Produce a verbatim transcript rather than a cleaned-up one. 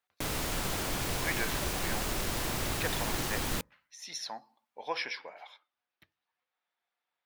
Rue de Fontbriand, quatre-vingt-sept, six cents Rochechouart